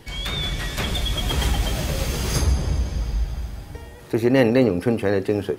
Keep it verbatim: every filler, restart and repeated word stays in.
这些练练咏春拳的精髓，